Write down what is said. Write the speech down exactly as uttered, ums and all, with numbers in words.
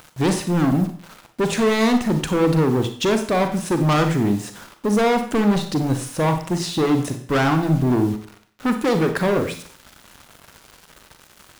This room, which her aunt had told her was just opposite Marjorie's, was all furnished in the softest shades of brown and blue, her favorite colors.